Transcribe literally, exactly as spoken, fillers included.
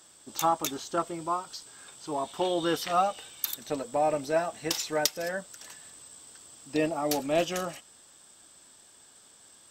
the top of the stuffing box. So I'll pull this up until it bottoms out, hits right there. Then I will measure